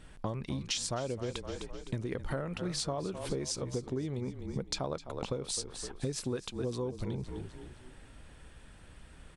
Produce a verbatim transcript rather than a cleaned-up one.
On each side of it, in the apparently solid face of the gleaming metallic cliffs, a slit was opening.